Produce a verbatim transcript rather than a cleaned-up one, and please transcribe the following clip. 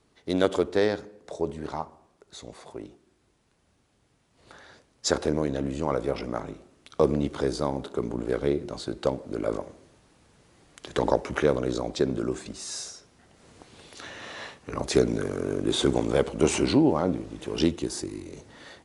et notre terre produira son fruit. Certainement une allusion à la Vierge Marie, omniprésente, comme vous le verrez, dans ce temps de l'Avent. C'est encore plus clair dans les antiennes de l'Office. L'antienne des secondes vêpres de ce jour, hein, du liturgique, c'est